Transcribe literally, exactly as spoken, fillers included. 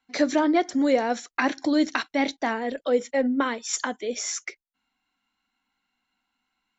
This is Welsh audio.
Cyfraniad mwyaf arglwydd Aberdâr oedd ym maes addysg.